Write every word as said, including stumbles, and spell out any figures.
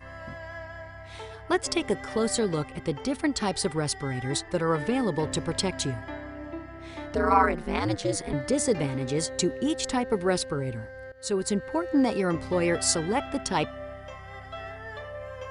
Let's take a closer look at the different types of respirators that are available to protect you. There are advantages and disadvantages to each type of respirator, so it's important that your employer select the type